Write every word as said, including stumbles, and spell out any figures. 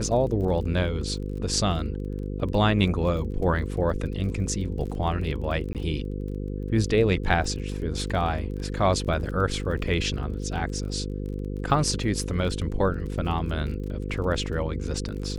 As all the world knows, the sun, a blinding globe pouring forth an inconceivable quantity of light and heat, whose daily passage through the sky is caused by the Earth's rotation on its axis, constitutes the most important phenomenon of terrestrial existence.